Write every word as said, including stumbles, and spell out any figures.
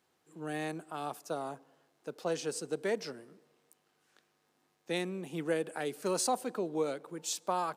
ran after the pleasures of the bedroom. Then he read a philosophical work which sparked